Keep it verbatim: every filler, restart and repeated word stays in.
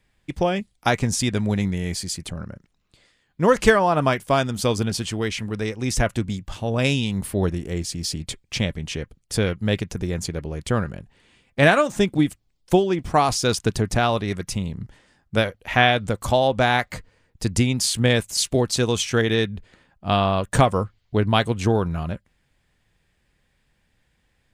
play, I can see them winning the A C C tournament. North Carolina might find themselves in a situation where they at least have to be playing for the A C C t- championship to make it to the N C double A tournament. And I don't think we've fully processed the totality of a team that had the callback to Dean Smith Sports Illustrated uh, cover with Michael Jordan on it.